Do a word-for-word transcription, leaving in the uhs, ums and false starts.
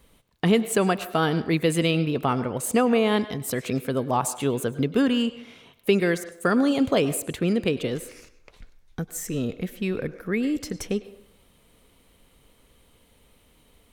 I had so much fun revisiting the Abominable Snowman and searching for the lost jewels of Nabooti, fingers firmly in place between the pages. Let's see, if you agree to take